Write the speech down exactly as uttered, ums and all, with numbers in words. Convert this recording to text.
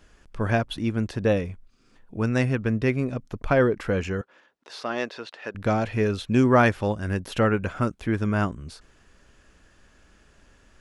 perhaps even today. When they had been digging up the pirate treasure, the scientist had got his new rifle and had started to hunt through the mountains.